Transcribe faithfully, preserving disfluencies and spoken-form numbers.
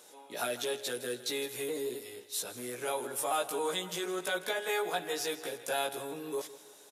يا ججد الجيفي سمير الفاتو هنجرو تكلي ونسكتاتو